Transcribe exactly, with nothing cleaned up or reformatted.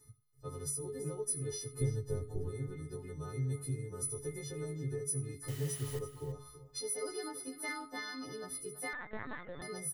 אבל השורדים לא רוצים לשקם את העקורים ולדאוג למים נקיים, האסטרטגיה שלהם היא בעצם להיכנס לכל הכוח. כשסעודיה מפציצה אותם, היא מפציצה גם על